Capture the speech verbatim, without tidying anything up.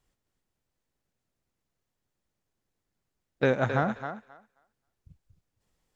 Eh, ajá.